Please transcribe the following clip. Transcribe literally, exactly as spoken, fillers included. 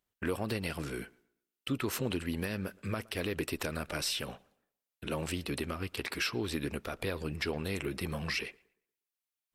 le rendait nerveux. Tout au fond de lui-même, Mac Caleb était un impatient. L'envie de démarrer quelque chose et de ne pas perdre une journée le démangeait.